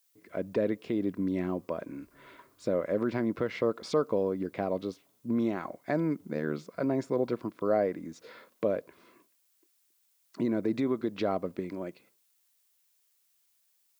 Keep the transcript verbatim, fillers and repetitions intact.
a dedicated meow button. So every time you push circle, your cat will just meow. And there's a nice little different varieties. But, you know, they do a good job of being like,